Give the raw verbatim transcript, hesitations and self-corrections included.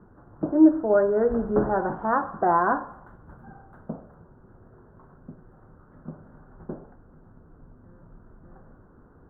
In the foyer, you do have a half bath.